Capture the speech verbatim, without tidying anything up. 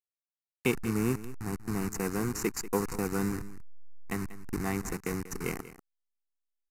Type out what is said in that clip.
eight minutes, ninety-nine seconds, six oh seven, and fifty-nine seconds. Yeah.